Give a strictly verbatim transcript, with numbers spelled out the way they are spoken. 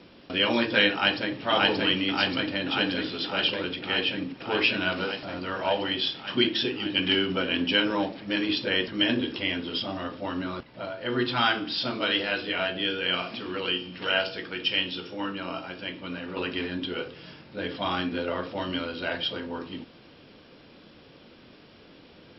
The only thing I think probably needs some attention is the special education portion of it. Uh, there are always tweaks that you can do, but in general, many states commended Kansas on our formula. Uh, every time somebody has the idea they ought to really drastically change the formula, I think when they really get into it, they find that our formula is actually working.